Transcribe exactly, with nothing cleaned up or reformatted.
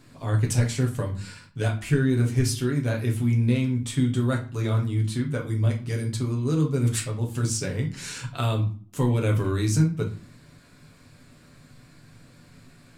architecture from that period of history that if we name too directly on YouTube, that we might get into a little bit of trouble for saying, um, for whatever reason. But